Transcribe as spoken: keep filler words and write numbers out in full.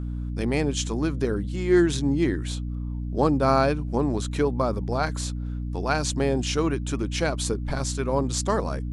They managed to live there years and years. One died, one was killed by the blacks. The last man showed it to the chaps that passed it on to Starlight.